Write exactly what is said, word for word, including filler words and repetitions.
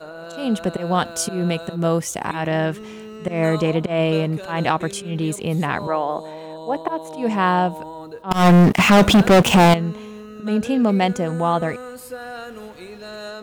change, but they want to make the most out of their day-to-day and find opportunities in that role. What thoughts do you have on how people can maintain momentum while they're